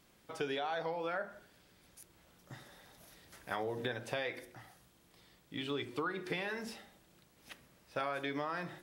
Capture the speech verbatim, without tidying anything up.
To the eye hole there. And we're gonna take usually three pins. That's how I do mine.